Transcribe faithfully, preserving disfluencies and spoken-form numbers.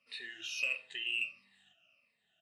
to set the